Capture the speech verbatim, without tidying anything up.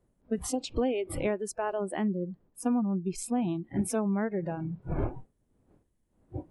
With such blades, ere this battle is ended, someone would be slain, and so murder done.